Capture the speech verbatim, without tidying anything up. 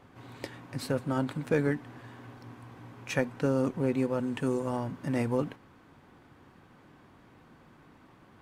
Instead of non-configured, check the radio button to um, enabled.